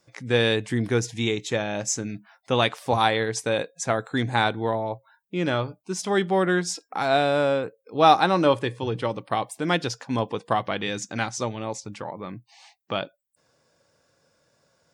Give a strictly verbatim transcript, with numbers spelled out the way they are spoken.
the Dream Ghost V H S and the like flyers that Sour Cream had were all, you know, the storyboarders. Uh, well, I don't know if they fully draw the props. They might just come up with prop ideas and ask someone else to draw them. But